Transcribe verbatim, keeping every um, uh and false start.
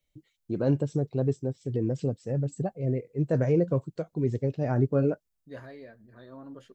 يبقى انت اسمك لابس نفس اللي الناس لابساه، بس لا يعني انت بعينك المفروض تحكم اذا كانت لايقه عليك ولا لا. دي حقيقة، دي حقيقة، وانا بشوف